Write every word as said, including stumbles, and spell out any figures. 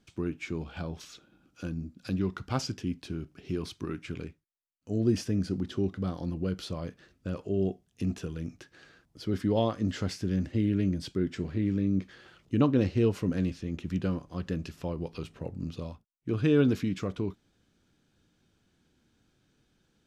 spiritual health and, and your capacity to heal spiritually. All these things that we talk about on the website, they're all interlinked. So if you are interested in healing and spiritual healing, you're not going to heal from anything if you don't identify what those problems are. You'll hear in the future I talk